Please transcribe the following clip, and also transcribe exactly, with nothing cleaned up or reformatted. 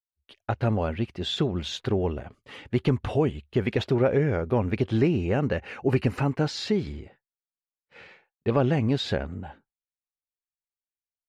att han var en riktig solstråle. Vilken pojke, vilka stora ögon, vilket leende och vilken fantasi. Det var länge sedan.